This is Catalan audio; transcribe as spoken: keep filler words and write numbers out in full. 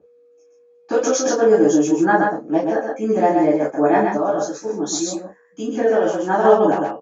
Tots els treballadors a jornada completa tindran dret a quaranta hores de formació dintre de la jornada laboral.